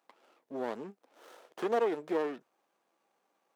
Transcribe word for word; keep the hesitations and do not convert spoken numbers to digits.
원, 전화로 연결